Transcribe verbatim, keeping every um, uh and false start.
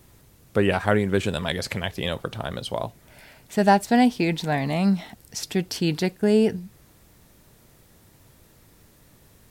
But yeah, how do you envision them, I guess, connecting over time as well? So that's been a huge learning. Strategically,